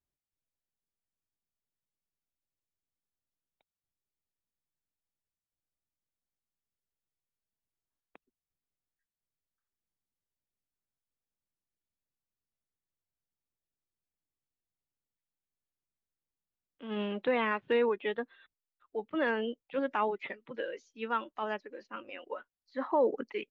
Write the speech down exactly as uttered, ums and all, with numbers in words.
嗯，对啊，所以我觉得我不能就是把我全部的希望抱在这个上面，我之后我得